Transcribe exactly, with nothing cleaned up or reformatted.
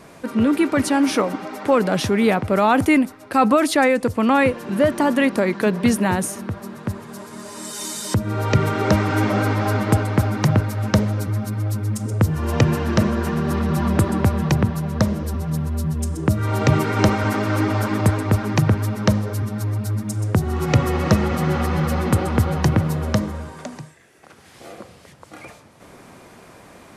Nuk i pëlqen shumë, por dashuria për artin ka bërë që ajo të punoj dhe ta drejtoj këtë biznes.